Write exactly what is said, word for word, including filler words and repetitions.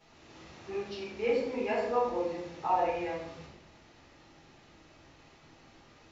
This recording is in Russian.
включи песню я свободен ария